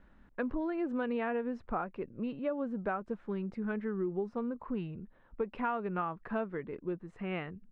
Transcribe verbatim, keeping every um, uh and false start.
and pulling his money out of his pocket, Mitya was about to fling two hundred rubles on the queen, but Kalganov covered it with his hand.